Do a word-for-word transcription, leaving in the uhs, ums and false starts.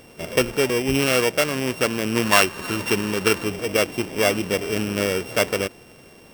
Pentru că Uniunea Europeană nu înseamnă numai, să zicem, dreptul de a circula liber în statele